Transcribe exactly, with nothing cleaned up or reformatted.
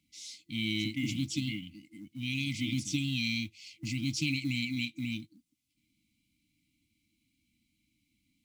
Euh, je retiens, voilà, je retiens, euh, je retiens le, le, le, le